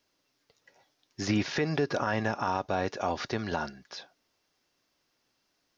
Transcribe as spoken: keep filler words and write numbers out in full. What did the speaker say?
Sie findet eine Arbeit auf dem Land.